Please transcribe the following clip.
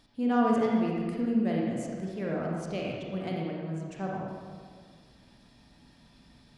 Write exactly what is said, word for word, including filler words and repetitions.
He had always envied the cooing readiness of the hero on the stage when anyone was in trouble.